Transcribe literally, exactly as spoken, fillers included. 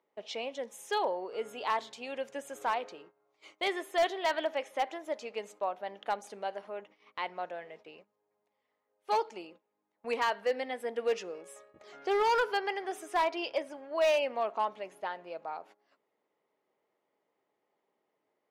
a change, and so is the attitude of the society. There's a certain level of acceptance that you can spot when it comes to motherhood and modernity. Fourthly, we have women as individuals. The role of women in the society is way more complex than the above.